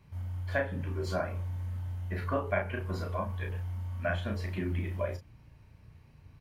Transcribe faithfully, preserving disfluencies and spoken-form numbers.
threatened to resign if Kirkpatrick was appointed National Security Advisor.